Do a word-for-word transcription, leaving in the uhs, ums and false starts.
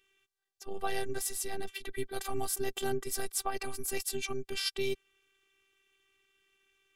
So, weil das ist ja eine P zwei P-Plattform aus Lettland, die seit zweitausendsechzehn schon besteht.